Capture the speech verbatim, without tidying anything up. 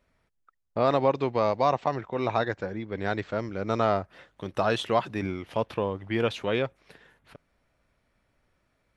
انا برضو ب- بعرف اعمل كل حاجة تقريبا يعني فاهم، لان انا كنت عايش لوحدي لفترة كبيرة شوية.